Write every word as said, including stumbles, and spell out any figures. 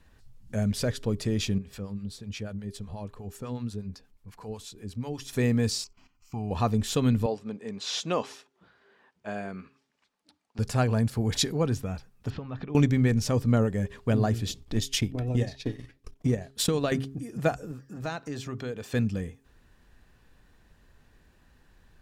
um, sexploitation films, and she had made some hardcore films, and of course is most famous for having some involvement in Snuff. Um, the tagline for which, what is that? The film that could only be made in South America where mm. life is, is cheap. Where life yeah. is cheap. Yeah. So like that that is Roberta Findlay.